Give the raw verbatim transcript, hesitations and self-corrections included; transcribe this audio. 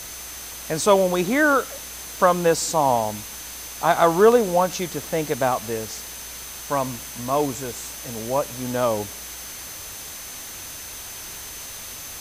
And so when we hear from this psalm, I, I really want you to think about this from Moses and what you know.